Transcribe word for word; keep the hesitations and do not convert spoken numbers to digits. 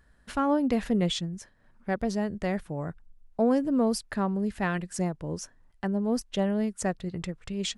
The following definitions represent, therefore, only the most commonly found examples and the most generally accepted interpretation.